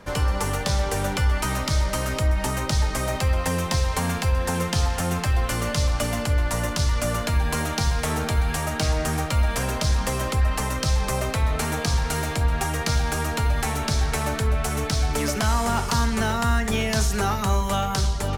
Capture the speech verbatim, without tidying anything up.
Не знала она, не знала,